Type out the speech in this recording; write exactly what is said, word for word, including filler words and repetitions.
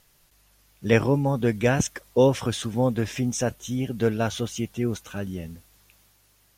Les romans de Gask offrent souvent de fines satires de la société australienne.